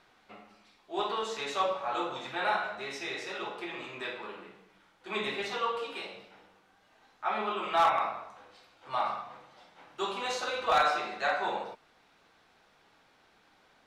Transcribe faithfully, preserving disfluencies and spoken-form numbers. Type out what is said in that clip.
ও তো সেসব ভালো বুঝবে না, দেশে এসে লক্ষ্মীর নিন্দে করবে। তুমি দেখেছো লক্ষ্মীকে? আমি বললাম না মা, মা দক্ষিণেশ্বরেই তো আছে, দেখো।